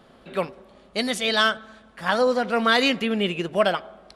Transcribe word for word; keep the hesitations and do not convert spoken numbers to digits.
என்ன செய்யலாம்? கதவு தட்டுற மாதிரியும் டிவி இருக்குது, போடலாம்.